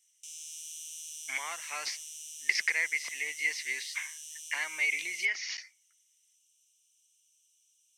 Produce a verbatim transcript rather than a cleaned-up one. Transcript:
Mar has described his religious views. Am I religious?